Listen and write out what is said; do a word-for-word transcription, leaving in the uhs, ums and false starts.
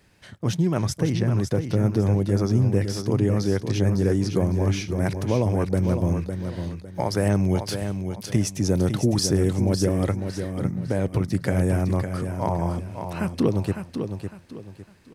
Most nyilván azt te is említetted, hogy ez az Index sztori azért is ennyire izgalmas, mert valahol benne van az elmúlt tíz-tizenöt-húsz év magyar belpolitikájának a, hát tulajdonképpen